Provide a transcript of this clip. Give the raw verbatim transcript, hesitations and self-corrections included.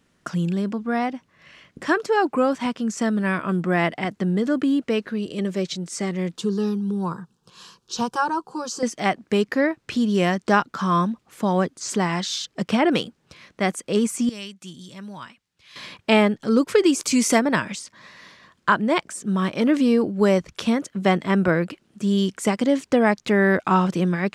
Clean label bread? Come to our growth hacking seminar on bread at the Middleby Bakery Innovation Center to learn more. Check out our courses at bakerpedia.com forward slash academy. That's A C A D E M Y. And look for these two seminars. Up next, my interview with Kent Van Emberg, the Executive Director of the American